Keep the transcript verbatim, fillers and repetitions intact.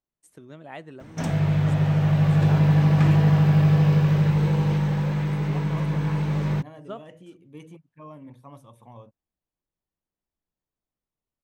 الاستخدام العادل لما انا دلوقتي بيتي مكون من خمس افراد